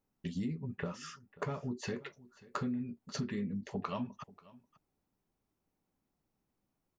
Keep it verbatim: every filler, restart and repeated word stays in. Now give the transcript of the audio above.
J und das K U Z können zu den im Programm